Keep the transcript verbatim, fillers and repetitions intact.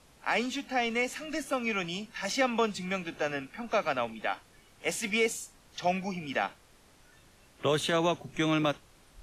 아인슈타인의 상대성 이론이 다시 한번 증명됐다는 평가가 나옵니다. 에스비에스 정구희입니다. 러시아와 국경을 맞